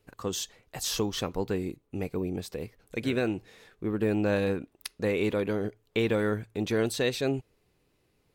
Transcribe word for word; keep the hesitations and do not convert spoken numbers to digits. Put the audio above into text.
because it's so simple to make a wee mistake. Like yeah. even we were doing the the eight hour eight hour endurance session.